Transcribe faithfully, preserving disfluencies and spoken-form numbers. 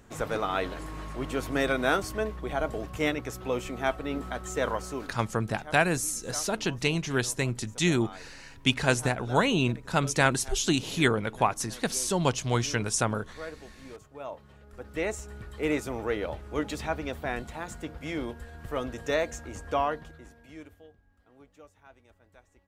Isabela Island. We just made an announcement. We had a volcanic explosion happening at Cerro Azul. Come from that. That is such a dangerous thing to do because that rain comes down, especially here in the Quad Cities. We have so much moisture in the summer. Incredible view as well. But this, it is unreal. We're just having a fantastic view from the decks. It's dark, it's beautiful, and we're just having a fantastic